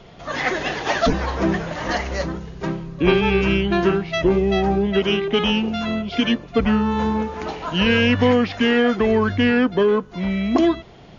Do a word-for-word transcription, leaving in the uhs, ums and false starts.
In der Stunde dickadoo, skidoo, yay, bush, gear, door, gear, burp, mork.